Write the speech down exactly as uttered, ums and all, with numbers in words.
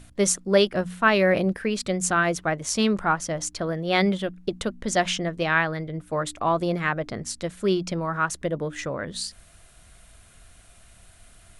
This lake of fire increased in size by the same process till in the end it took possession of the island and forced all the inhabitants to flee to more hospitable shores.